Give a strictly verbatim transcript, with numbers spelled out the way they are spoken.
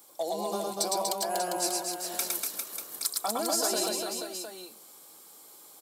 on the dot, and I'm going to say